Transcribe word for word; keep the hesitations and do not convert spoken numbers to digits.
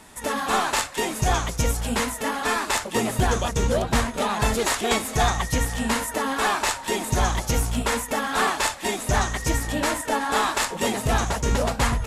Stop, I can't stop, I just can't stop. When I think about the Lord, my God, I just can't stop, I just can't stop, can't stop, I just can't stop, can't stop, I just can't stop. When I think about the Lord, my